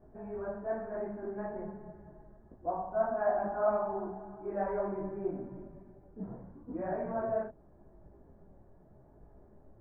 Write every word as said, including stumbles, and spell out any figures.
واستنى بسنته واقتفى أثره إلى يوم الدين. يا أيها